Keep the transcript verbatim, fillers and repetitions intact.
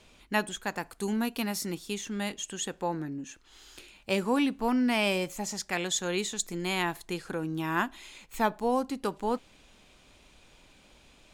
να τους κατακτούμε και να συνεχίσουμε στους επόμενους. Εγώ λοιπόν θα σας καλωσορίσω στη νέα αυτή χρονιά. Θα πω ότι το podcast